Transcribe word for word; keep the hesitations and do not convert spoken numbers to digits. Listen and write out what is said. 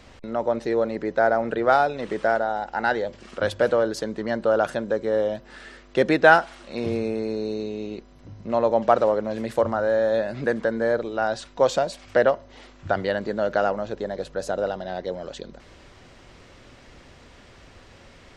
No concibo ni pitar a un rival, ni pitar a, a nadie. Respeto el sentimiento de la gente que, que pita y no lo comparto porque no es mi forma de, de entender las cosas, pero también entiendo que cada uno se tiene que expresar de la manera que uno lo sienta.